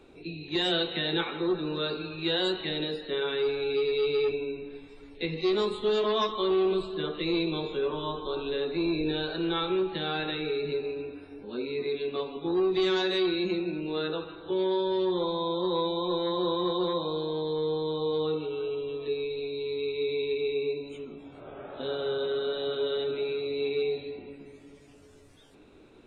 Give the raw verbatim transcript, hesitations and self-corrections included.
إياك نعبد وإياك نستعين اهدنا الصراط المستقيم صراط الذين أنعمت عليهم غير المغضوب عليهم ولا الضالين آمين.